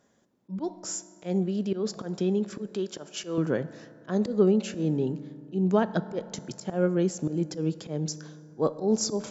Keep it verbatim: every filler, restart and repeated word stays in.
Books and videos containing footage of children undergoing training in what appeared to be terrorist military camps were also